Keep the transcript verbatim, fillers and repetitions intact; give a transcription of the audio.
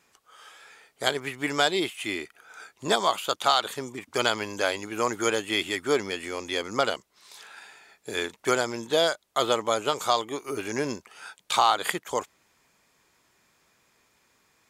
Yəni biz bilməliyik ki, nə vaxtsa tarixin bir dönəmində, indi biz onu görəcəyik ya görməyəcəyik onu deyə bilmərəm. E, dönəmində Azərbaycan xalqı özünün tarixi torpaq